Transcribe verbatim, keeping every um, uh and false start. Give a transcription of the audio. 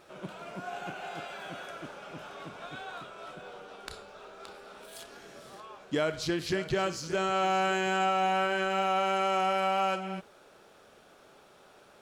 Gerçek şekerden